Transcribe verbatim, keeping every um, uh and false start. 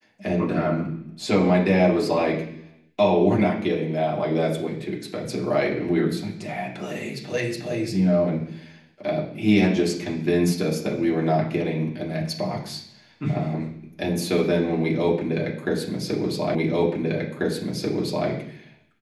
And um, so my dad was like, "Oh, we're not getting that. Like that's way too expensive, right?" And we were just like, "Dad, please, please, please," you know. And uh, he had just convinced us that we were not getting an Xbox. Um, and so then when we opened it at Christmas, it was like we opened it at Christmas. It was like